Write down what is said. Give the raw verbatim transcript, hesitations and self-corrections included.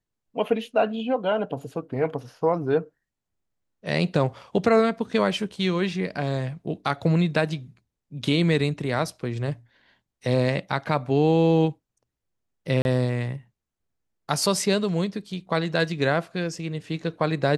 uma felicidade de jogar, né? Passar seu tempo, passar seu lazer. É, então, o problema é porque eu acho que hoje é, o- a comunidade gamer, entre aspas, né, é, acabou associando muito que qualidade gráfica significa qualidade